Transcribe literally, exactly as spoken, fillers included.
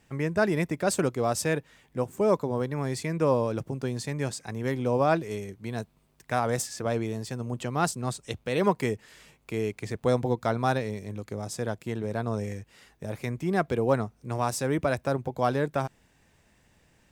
ambiental, y en este caso lo que va a hacer los fuegos, como venimos diciendo, los puntos de incendios a nivel global, eh, viene a, cada vez se va evidenciando mucho más. Nos esperemos que, que, que se pueda un poco calmar en, en lo que va a ser aquí el verano de, de Argentina, pero bueno, nos va a servir para estar un poco alertas.